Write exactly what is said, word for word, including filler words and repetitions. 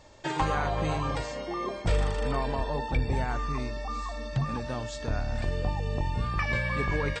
V I Ps and all my Oakland V I Ps, and it don't stop. Your boy